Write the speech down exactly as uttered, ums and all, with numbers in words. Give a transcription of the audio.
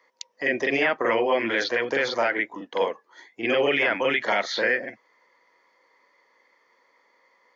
En tenia prou amb les deutes d'agricultor i no volia embolicar-se